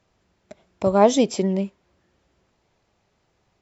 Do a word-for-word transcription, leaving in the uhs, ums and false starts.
положительный